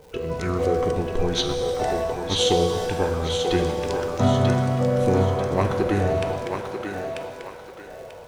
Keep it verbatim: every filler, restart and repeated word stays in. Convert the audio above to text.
Don't hear that couple poison, the soul devours dim, for like the beam, like the beam.